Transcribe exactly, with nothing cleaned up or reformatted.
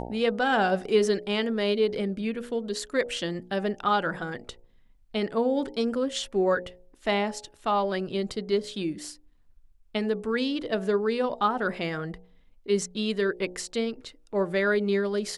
The above is an animated and beautiful description of an otter hunt, an old English sport fast falling into disuse, and the breed of the real otter hound is either extinct or very nearly